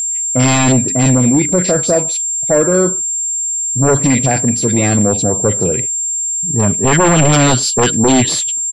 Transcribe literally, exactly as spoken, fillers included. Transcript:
And, and when we push ourselves harder, more change happens to the animals more quickly. Yeah, everyone has at least